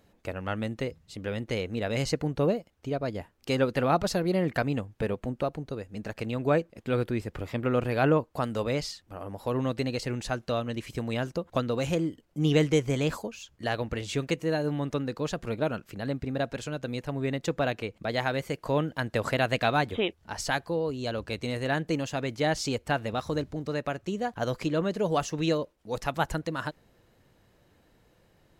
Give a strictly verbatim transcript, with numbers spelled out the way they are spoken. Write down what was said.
Que normalmente simplemente, mira, ¿ves ese punto B? Tira para allá. Que lo, te lo vas a pasar bien en el camino, pero punto A, punto B. Mientras que Neon White, es lo que tú dices, por ejemplo, los regalos, cuando ves, bueno, a lo mejor uno tiene que ser un salto a un edificio muy alto, cuando ves el nivel desde lejos, la comprensión que te da de un montón de cosas, porque claro, al final en primera persona también está muy bien hecho para que vayas a veces con anteojeras de caballo, sí. a saco y a lo que tienes delante y no sabes ya si estás debajo del punto de partida, a dos kilómetros o has subido, o estás bastante más alto.